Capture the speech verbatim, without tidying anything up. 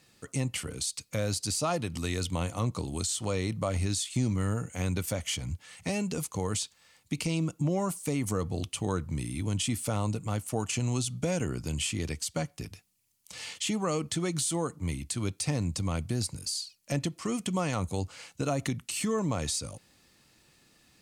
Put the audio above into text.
interest as decidedly as my uncle was swayed by his humor and affection, and, of course, became more favorable toward me when she found that my fortune was better than she had expected. She wrote to exhort me to attend to my business, and to prove to my uncle that I could cure myself